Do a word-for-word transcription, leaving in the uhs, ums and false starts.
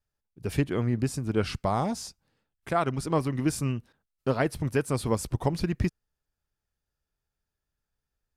Da fehlt irgendwie ein bisschen so der Spaß. Klar, du musst immer so einen gewissen Reizpunkt setzen, dass du was bekommst für die P C.